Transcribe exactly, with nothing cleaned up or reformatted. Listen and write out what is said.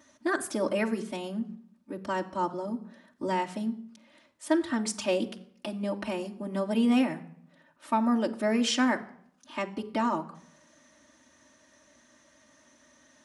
"Not steal everything," replied Pablo, laughing. "Sometimes take, and no pay when nobody there. Farmer look very sharp, have big dog."